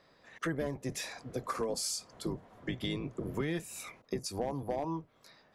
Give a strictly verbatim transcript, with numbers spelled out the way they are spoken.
prevented the cross to begin with. It's one one.